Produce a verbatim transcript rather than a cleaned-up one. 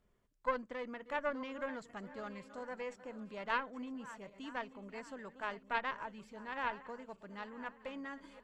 contra el mercado negro en los panteones, toda vez que enviará una iniciativa al Congreso local para adicionar al Código Penal una pena